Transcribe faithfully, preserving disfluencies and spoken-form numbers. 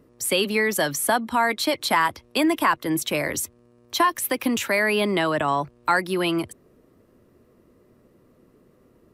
saviors of subpar chit-chat in the captain's chairs. Chuck's the contrarian know-it-all, arguing